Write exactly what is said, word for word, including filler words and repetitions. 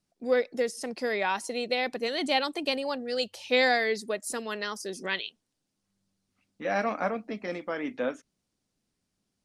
we're, there's some curiosity there, but at the end of the day, I don't think anyone really cares what someone else is running. Yeah, I don't I don't think anybody does